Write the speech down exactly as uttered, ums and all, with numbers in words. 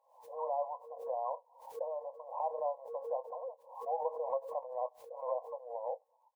you and I will sit down, and if we have it on the next week, we'll look at what's coming up in the wrestling world.